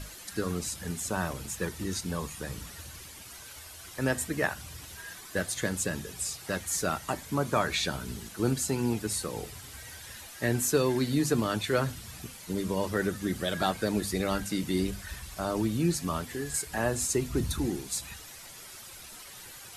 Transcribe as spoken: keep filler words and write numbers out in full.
stillness and silence. There is no thing. And that's the gap. That's transcendence. That's uh, Atma Darshan, glimpsing the soul. And so we use a mantra. We've all heard of, we've read about them, we've seen it on T V. Uh, we use mantras as sacred tools.